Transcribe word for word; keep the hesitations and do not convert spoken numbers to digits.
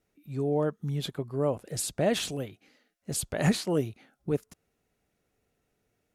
your musical growth, especially, especially with